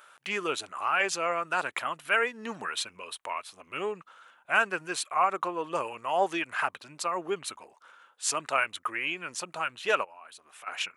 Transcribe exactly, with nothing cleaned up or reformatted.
Dealers in eyes are on that account very numerous in most parts of the moon, and in this article alone all the inhabitants are whimsical. Sometimes green and sometimes yellow eyes are the fashion.